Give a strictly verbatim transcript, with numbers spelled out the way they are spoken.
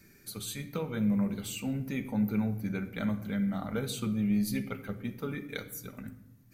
Su questo sito vengono riassunti i contenuti del piano triennale suddivisi per capitoli e azioni.